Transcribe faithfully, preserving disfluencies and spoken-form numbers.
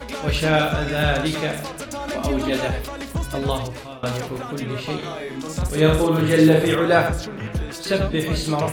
وشاء ذلك وأوجده. الله خالق كل شيء. ويقول جل في علاه: سبح اسم ربك